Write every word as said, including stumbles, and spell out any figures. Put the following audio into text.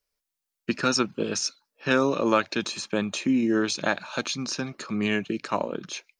Because of this, Hill elected to spend two years at Hutchinson Community College.